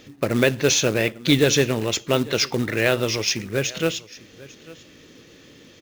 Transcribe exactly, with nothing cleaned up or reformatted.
Permet de saber quines eren les plantes conreades o silvestres